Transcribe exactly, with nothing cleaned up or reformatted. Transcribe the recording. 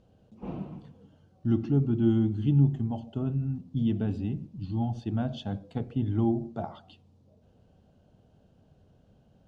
Le club de Greenock Morton y est basé, jouant ses matchs à Cappielow Park.